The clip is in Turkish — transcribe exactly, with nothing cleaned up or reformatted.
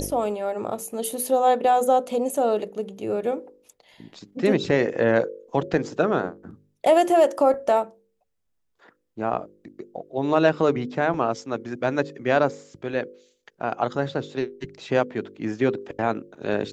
tenis oynuyorum aslında. Şu sıralar biraz daha tenis ağırlıklı gidiyorum. Ciddi mi? Di- Şey, e, kort tenisi değil mi? Evet evet kortta. Ya onunla alakalı bir hikayem var aslında. Biz, ben de bir ara böyle e, arkadaşlar sürekli şey yapıyorduk, izliyorduk falan. E,